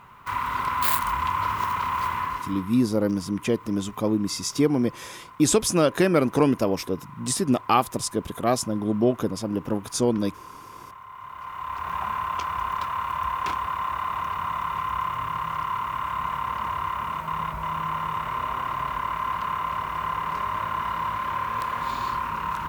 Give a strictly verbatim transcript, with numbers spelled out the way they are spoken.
телевизорами, замечательными звуковыми системами. И, собственно, Кэмерон, кроме того, что это действительно авторское, прекрасное, глубокое, на самом деле, провокационное